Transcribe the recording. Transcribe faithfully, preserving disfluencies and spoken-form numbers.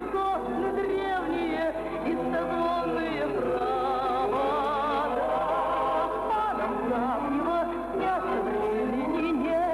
Сосны древние и сазонные провода, а нам завтра